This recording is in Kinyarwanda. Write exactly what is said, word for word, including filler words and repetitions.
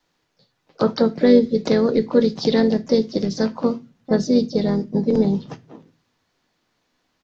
autoplay video ikurikira ndatekereza ko ntazigera mbimenya